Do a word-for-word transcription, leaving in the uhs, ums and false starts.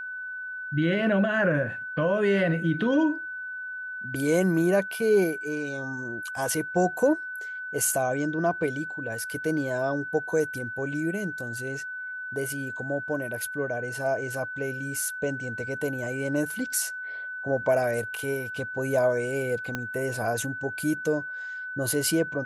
Bien, Omar, todo bien. ¿Y tú? Bien, mira que em, hace poco estaba viendo una película, es que tenía un poco de tiempo libre, entonces decidí como poner a explorar esa, esa playlist pendiente que tenía ahí de Netflix, como para ver qué, qué podía ver, qué me interesaba hace un poquito. No sé si de pronto